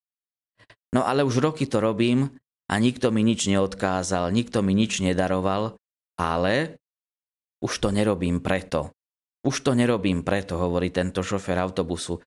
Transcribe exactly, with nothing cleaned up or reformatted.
No ale už roky to robím a nikto mi nič neodkázal, nikto mi nič nedaroval, ale už to nerobím preto. Už to nerobím preto, hovorí tento šofér autobusu.